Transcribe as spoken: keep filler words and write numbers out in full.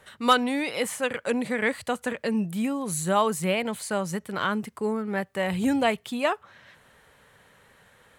Maar nu is er een gerucht dat er een deal zou zijn of zou zitten aan te komen met uh, Hyundai Kia.